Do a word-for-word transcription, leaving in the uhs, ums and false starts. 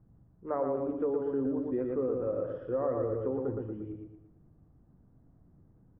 纳沃伊州是乌兹别克的十二个州份之一。